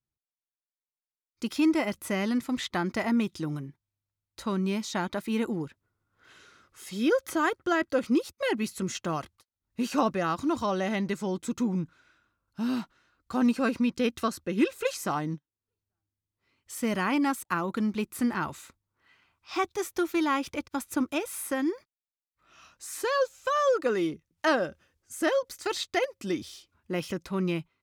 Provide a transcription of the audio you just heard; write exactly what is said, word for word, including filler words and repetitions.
Die Kinder erzählen vom Stand der Ermittlungen. Tonje schaut auf ihre Uhr. Viel Zeit bleibt euch nicht mehr bis zum Start. Ich habe auch noch alle Hände voll zu tun. Kann ich euch mit etwas behilflich sein? Serainas Augen blitzen auf. Hättest du vielleicht etwas zum Essen? Selbstverständlich, äh, selbstverständlich, lächelt Tonje.